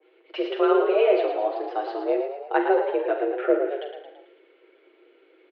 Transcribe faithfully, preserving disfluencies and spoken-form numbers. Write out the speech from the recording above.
It is twelve years or more since I saw you. I hope you have improved.